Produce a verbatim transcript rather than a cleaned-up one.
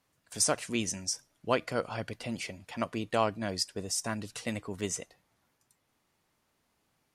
For such reasons, white coat hypertension cannot be diagnosed with a standard clinical visit.